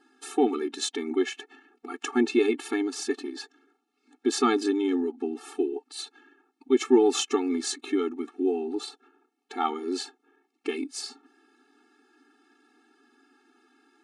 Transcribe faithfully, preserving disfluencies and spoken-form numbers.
formerly distinguished by twenty-eight famous cities, besides innumerable forts, which were all strongly secured with walls, towers, gates,